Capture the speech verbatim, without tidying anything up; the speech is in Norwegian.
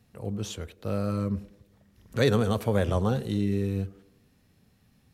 og besøkte, jeg var innom en av favelaene i